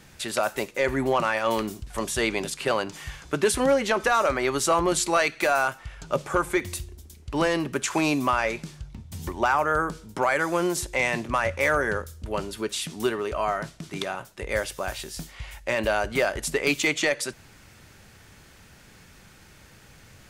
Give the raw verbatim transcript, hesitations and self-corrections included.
which is I think every one I own from Sabian is killing. But this one really jumped out at me. It was almost like uh, a perfect blend between my louder, brighter ones and my airier ones, which literally are the uh, the air splashes. And uh, yeah, it's the H H X.